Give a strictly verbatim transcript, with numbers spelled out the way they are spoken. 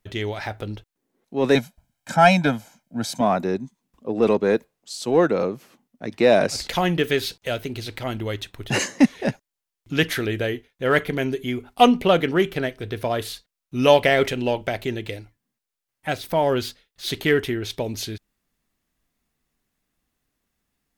idea what happened. Well, they've kind of responded a little bit, sort of, I guess. Kind of is, I think, is a kind way to put it. Literally, they, they recommend that you unplug and reconnect the device, log out and log back in again. As far as security responses,